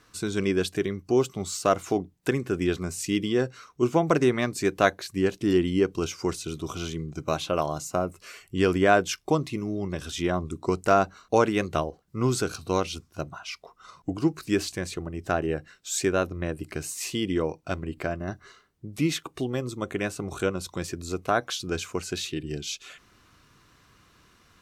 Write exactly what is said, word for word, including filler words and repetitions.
As Nações Unidas ter imposto um cessar-fogo de trinta dias na Síria, os bombardeamentos e ataques de artilharia pelas forças do regime de Bashar al-Assad e aliados continuam na região de Ghouta Oriental, nos arredores de Damasco. O Grupo de Assistência Humanitária Sociedade Médica Sírio-Americana diz que pelo menos uma criança morreu na sequência dos ataques das forças sírias.